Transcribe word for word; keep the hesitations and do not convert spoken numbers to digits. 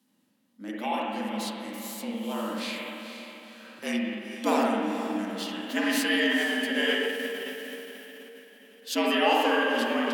May God give us a flourish, a budding ministry. Can we say amen today? So the author is going to